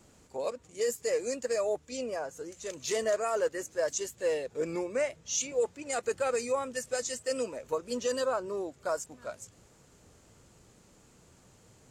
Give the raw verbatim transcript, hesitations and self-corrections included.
este între opinia, să zicem, generală despre aceste nume și opinia pe care eu am despre aceste nume. Vorbim general, nu caz cu caz.